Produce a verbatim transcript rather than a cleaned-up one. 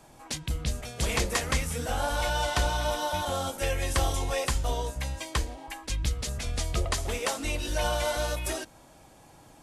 Where there is love, there is always hope. We all need love to